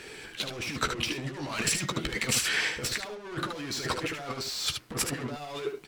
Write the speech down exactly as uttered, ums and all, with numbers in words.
Now, what you could, in your mind, if you could pick, if, if Scott were to call you and say, Clay Travis, we're thinking about it,